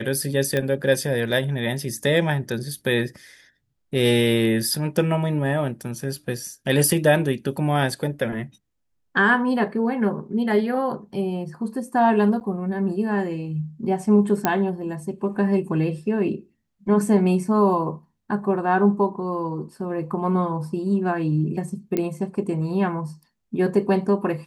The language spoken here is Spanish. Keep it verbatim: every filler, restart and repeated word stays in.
pero estoy ya estudiando, gracias a Dios, la ingeniería en sistemas, entonces pues eh, es un entorno muy nuevo, entonces pues ahí le estoy dando. ¿Y tú cómo vas? Cuéntame. Ah, mira, qué bueno. Mira, yo eh, justo estaba hablando con una amiga de, de hace muchos años, de las épocas del colegio, y no sé, me hizo acordar un poco sobre cómo nos iba y las experiencias que teníamos. Yo te cuento, por ejemplo,